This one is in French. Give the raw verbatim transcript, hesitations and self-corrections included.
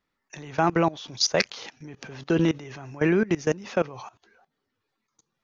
Les vins blancs sont secs mais peuvent donner des vins moelleux les années favorables.